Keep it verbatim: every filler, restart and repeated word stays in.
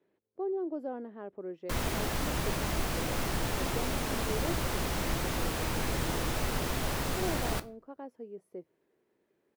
بنیانگذاران هر پروژه اون کاغذهای سفید